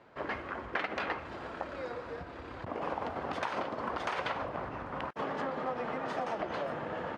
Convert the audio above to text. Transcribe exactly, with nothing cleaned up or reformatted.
Çok fazla giriş yapalım.